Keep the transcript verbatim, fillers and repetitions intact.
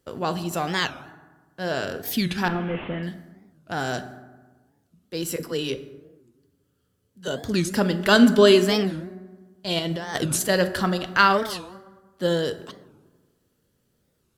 while he's on that uh, futile mission, uh, basically the police come in guns blazing, and uh, instead of coming out, the